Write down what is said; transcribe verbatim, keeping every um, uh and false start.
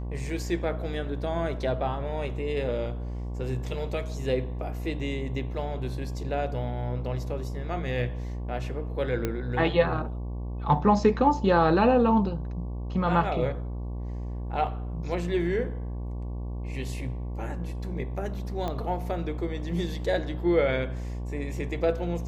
je sais pas combien de temps et qui apparemment était, euh, ça faisait très longtemps qu'ils n'avaient pas fait des, des plans de ce style-là dans, dans l'histoire du cinéma, mais bah, je sais pas pourquoi le... le, le... Ah, y a... En plan séquence, il y a La La Land qui m'a ah, marqué. Ouais. Alors, moi je l'ai vu, je suis pas du tout, mais pas du tout un grand fan de comédie musicale, du coup, euh, c'est, c'était pas trop mon style.